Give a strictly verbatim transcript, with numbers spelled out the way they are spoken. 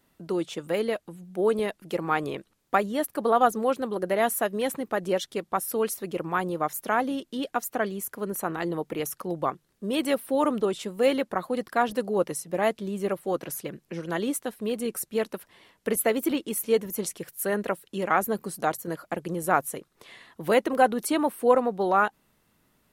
Deutsche Welle в Бонне в Германии. Поездка была возможна благодаря совместной поддержке посольства Германии в Австралии и Австралийского национального пресс-клуба. Медиафорум Deutsche Welle проходит каждый год и собирает лидеров отрасли, журналистов, медиаэкспертов, представителей исследовательских центров и разных государственных организаций. В этом году тема форума была